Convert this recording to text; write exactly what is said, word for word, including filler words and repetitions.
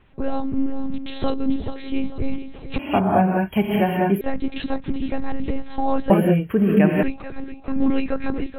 그럼 썩은 시 빵빵과 캐치가 비싸지 추석 분위기가 나는데 서울서 분위기가 무로 익어가고 있어.